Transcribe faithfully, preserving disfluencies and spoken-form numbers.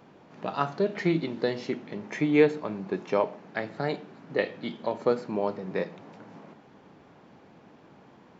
But after three internships and three years on the job, I find that it offers more than that.